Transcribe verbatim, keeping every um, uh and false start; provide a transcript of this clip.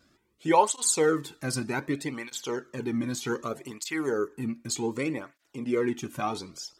He also served as a deputy minister and the Minister of Interior in Slovenia in the early two thousands.